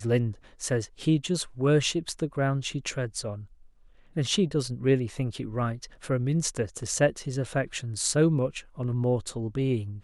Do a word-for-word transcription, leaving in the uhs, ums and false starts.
Lynn says he just worships the ground she treads on, and she doesn't really think it right for a minster to set his affections so much on a mortal being.